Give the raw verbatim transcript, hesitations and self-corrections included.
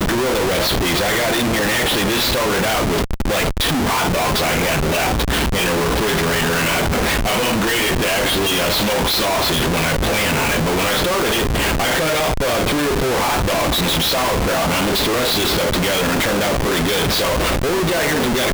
guerrilla recipes. I got in here, and actually this started out with like two hot dogs I had left in a refrigerator, and I've, I've upgraded to actually uh, smoked sausage when I plan on it. But when I started it, I cut up uh, three or four hot dogs and some sauerkraut, and I mixed the rest of this stuff together, and it turned out pretty good. So what we got here is we got